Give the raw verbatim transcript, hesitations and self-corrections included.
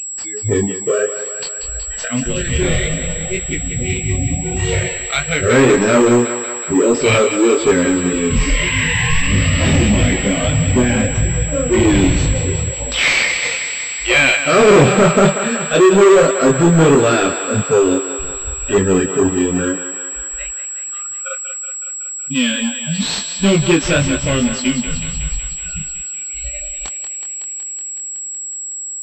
Sounds okay. Alright, now we, we also have wheelchair animators. Oh my god, that is... Yeah! Oh! I didn't know that. I didn't know to laugh until it came really creepy in there. Yeah, you just don't get that far in the studio.